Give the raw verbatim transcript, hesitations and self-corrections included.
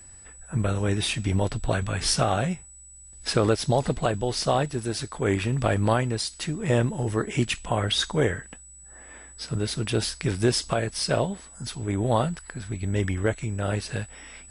And by the way, this should be multiplied by psi. So let's multiply both sides of this equation by minus two m over h bar squared. So this will just give this by itself. That's what we want, because we can maybe recognize a